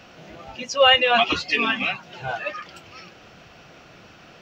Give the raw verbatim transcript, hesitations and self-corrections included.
কিছু হয়নি আর কিছু হয়নি।